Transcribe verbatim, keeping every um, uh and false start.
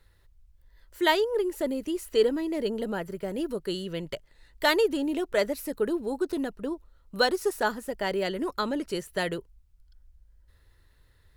Flying rings అనేది స్థిరమైన రింగ్ల మాదిరిగానే ఒక ఈవెంట్, కానీ దీనిలో ప్రదర్శకుడు ఊగుతున్నప్పుడు వరుస సాహసకార్యాలను అమలు చేస్తాడు.